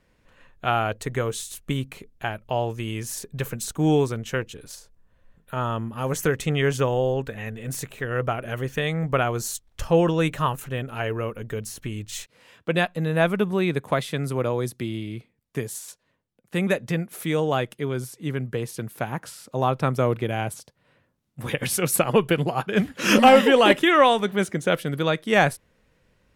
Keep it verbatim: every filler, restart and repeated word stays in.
uh, to go speak at all these different schools and churches. Um, I was thirteen years old and insecure about everything, but I was totally confident I wrote a good speech. But ne- and inevitably, the questions would always be this thing that didn't feel like it was even based in facts. A lot of times I would get asked, where's Osama bin Laden? I would be like, here are all the misconceptions. They'd be like, yes.